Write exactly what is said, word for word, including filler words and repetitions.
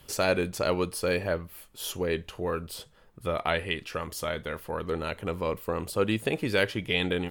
Sides, I would say, have swayed towards the I hate Trump side, therefore they're not going to vote for him. So do you think he's actually gained any